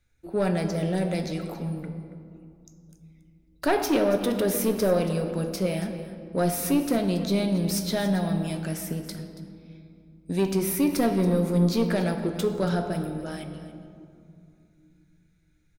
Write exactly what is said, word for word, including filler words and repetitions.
kuwa na jalada jekundu. Kati ya watoto sita waliopotea, wa sita ni Jane, msichana wa miaka sita. Viti sita vimevunjika na kutupwa hapa nyumbani.